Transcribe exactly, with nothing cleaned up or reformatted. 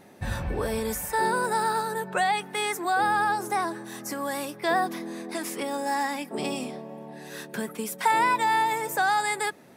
Waited so long to break these walls down, to wake up and feel like me. Put these patterns all in the